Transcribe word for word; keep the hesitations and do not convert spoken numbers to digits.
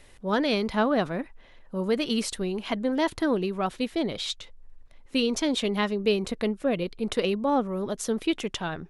One end, however, over the east wing, had been left only roughly finished, the intention having been to convert it into a ballroom at some future time.